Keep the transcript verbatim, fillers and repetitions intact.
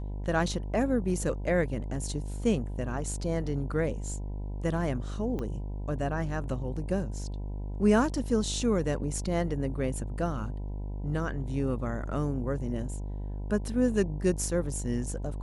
that I should ever be so arrogant as to think that I stand in grace, that I am holy, or that I have the Holy Ghost. We ought to feel sure that we stand in the grace of God, not in view of our own worthiness, but through the good services of